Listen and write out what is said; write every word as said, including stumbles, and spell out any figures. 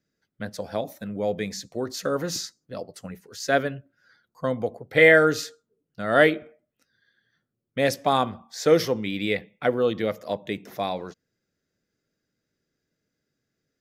mental health and well-being support service, available twenty-four seven. Chromebook repairs. All right. Mastbomb social media. I really do have to update the followers.